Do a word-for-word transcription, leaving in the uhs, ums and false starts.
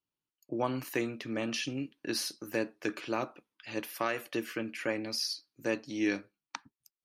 One thing to mention is that the club had five different trainers that year.